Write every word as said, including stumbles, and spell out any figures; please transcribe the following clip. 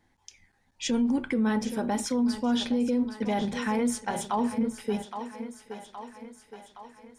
Schon gut gemeinte Verbesserungsvorschläge werden teils als Aufmüpfig